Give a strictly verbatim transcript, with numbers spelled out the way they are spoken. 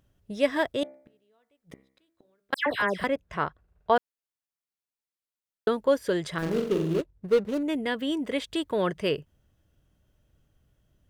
यह एक पीरियाडिक दृष्टिकोण पर आधारित था और मुद्दों को सुलझाने के लिए विभिन्न नवीन दृष्टिकोण थे।